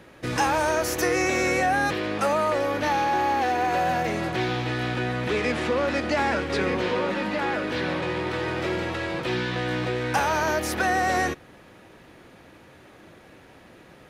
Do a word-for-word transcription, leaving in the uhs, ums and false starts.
I'll stay up all night, waiting for the dial tone. I'd spend